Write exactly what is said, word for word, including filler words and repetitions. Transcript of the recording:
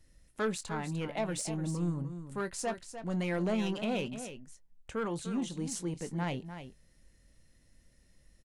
First time he had ever seen the moon, for except when they are laying eggs, turtles usually sleep at night.